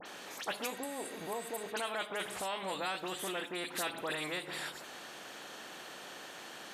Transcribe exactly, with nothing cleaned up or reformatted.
क्योंकि वो सब इतना बड़ा प्लेटफॉर्म होगा, दो सौ लड़के एक साथ पढ़ेंगे,